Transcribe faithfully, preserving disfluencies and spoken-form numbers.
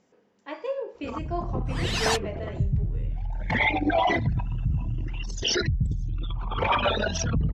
I think physical copy is way better than ebook eh.